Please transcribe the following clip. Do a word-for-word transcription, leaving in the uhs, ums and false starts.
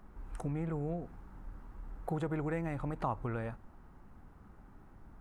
กูไม่รู้กูจะไปรู้ได้ไงเขาไม่ตอบกูเลยอะ